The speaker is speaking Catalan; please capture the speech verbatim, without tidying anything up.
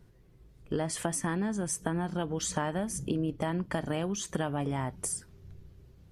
Les façanes estan arrebossades imitant carreus treballats.